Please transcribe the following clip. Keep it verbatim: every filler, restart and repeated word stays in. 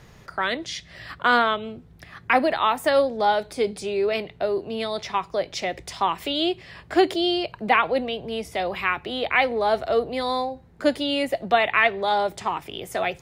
crunch. Um, I would also love to do an oatmeal chocolate chip toffee cookie. That would make me so happy. I love oatmeal cookies, but I love toffee. So I